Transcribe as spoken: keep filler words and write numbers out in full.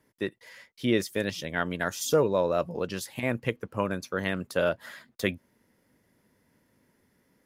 that he is finishing, I mean, are so low level. It just handpicked opponents for him to to